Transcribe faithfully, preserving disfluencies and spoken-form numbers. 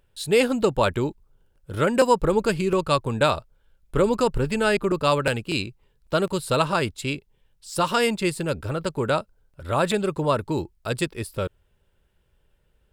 స్నేహంతో పాటు, రెండవ ప్రముఖ హీరో కాకుండా ప్రముఖ ప్రతినాయకుడు కావడానికి తనకు సలహా ఇచ్చి, సహాయం చేసిన ఘనత కూడా రాజేంద్ర కుమార్కు అజిత్ ఇస్తారు.